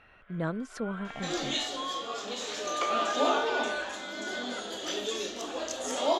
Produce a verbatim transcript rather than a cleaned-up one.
None saw her enter.